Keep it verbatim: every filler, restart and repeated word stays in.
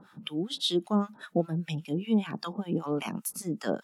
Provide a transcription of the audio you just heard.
读时光，我们每个月啊都会有两次的